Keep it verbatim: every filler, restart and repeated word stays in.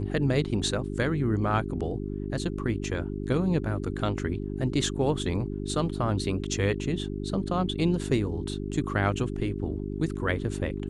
had made himself very remarkable as a preacher, going about the country and discoursing, sometimes in churches, sometimes in the fields, to crowds of people, with great effect.